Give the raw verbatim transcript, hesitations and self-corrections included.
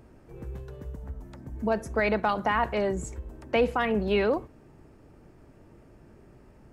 What's great about that is they find you